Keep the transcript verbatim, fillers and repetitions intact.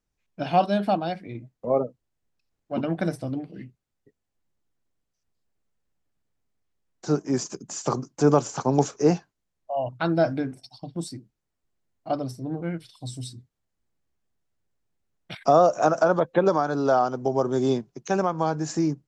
الحوار ده ينفع معايا في ايه؟ ورق. ولا ممكن استخدمه في ايه؟ ت- يست- تستخد... تقدر تستخدمه في ايه؟ اه عندك ب- في تخصصي، اقدر استخدمه في ايه في تخصصي؟ اه، انا انا بتكلم عن ال... عن المبرمجين، اتكلم عن المهندسين.